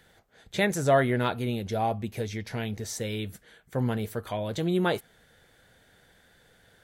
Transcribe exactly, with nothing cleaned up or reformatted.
chances are you're not getting a job because you're trying to save for money for college. I mean, you might